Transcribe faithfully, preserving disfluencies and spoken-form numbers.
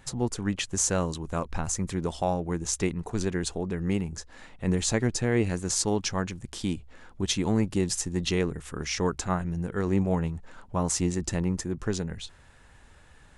possible to reach the cells without passing through the hall where the state inquisitors hold their meetings, and their secretary has the sole charge of the key, which he only gives to the jailer for a short time in the early morning whilst he is attending to the prisoners.